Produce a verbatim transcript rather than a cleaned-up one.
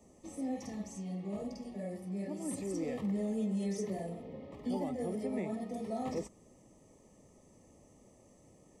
Ceratopsian roamed the Earth nearly on, sixty-eight million years ago. Come Even on, though come they to were me. One of the largest